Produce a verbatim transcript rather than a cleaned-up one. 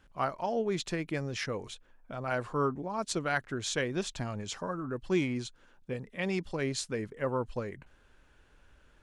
I always take in the shows, and I've heard lots of actors say this town is harder to please than any place they've ever played.